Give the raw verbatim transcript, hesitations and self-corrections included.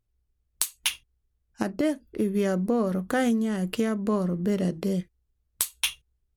adek i wi aboro ka inyao ki aboro bedo adek.